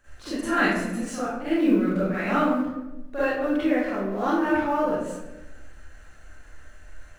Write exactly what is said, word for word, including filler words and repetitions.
'Tis time since I saw any room but my own. But, oh dear, how long that hall is!